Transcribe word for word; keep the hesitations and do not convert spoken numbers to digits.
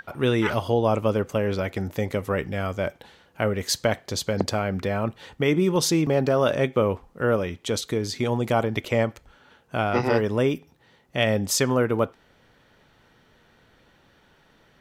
Not really a whole lot of other players I can think of right now that I would expect to spend time down. Maybe we'll see Mandela Egbo early, just because he only got into camp uh, mm-hmm. very late, and similar to what